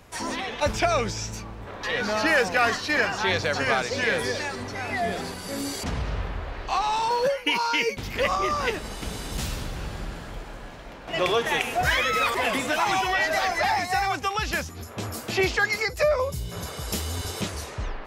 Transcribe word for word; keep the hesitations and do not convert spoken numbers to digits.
A toast. Cheers. No. Cheers, guys. Cheers. Cheers, everybody. Cheers. Cheers. Cheers. Oh, my God. Delicious. He said it was delicious. He said it was delicious. She's drinking it, too.